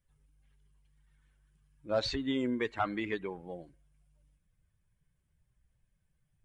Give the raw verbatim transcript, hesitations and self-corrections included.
رسیدیم به تنبیه دوم.